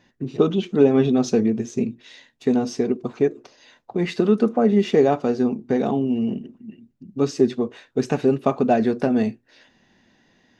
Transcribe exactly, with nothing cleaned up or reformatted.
Em todos os problemas de nossa vida, assim, financeiro, porque com o estudo tu pode chegar a fazer um, pegar um, você, tipo, você tá fazendo faculdade, eu também.